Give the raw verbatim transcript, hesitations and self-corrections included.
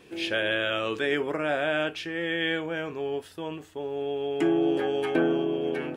Shall they wretched will no fun fond